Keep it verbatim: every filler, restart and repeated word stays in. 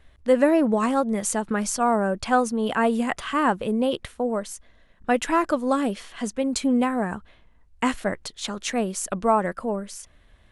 The very wildness of my sorrow tells me I yet have innate force. My track of life has been too narrow. Effort shall trace a broader course.